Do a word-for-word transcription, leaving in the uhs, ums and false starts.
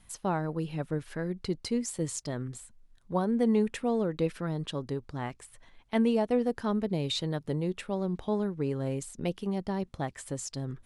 Thus far, we have referred to two systems, one the neutral or differential duplex, and the other the combination of the neutral and polar relays, making a diplex system.